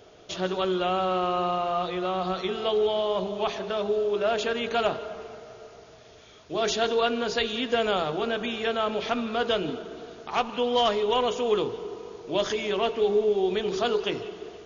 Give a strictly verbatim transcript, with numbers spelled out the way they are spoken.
أشهد أن لا إله إلا الله وحده لا شريك له وأشهد أن سيدنا ونبينا محمدًا عبد الله ورسوله وخيرته من خلقه